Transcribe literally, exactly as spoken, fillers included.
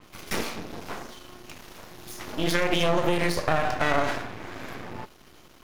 These are the elevators at uh,